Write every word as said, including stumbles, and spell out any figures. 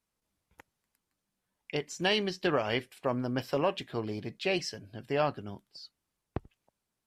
Its name is derived from the mythological leader Jason of the Argonauts.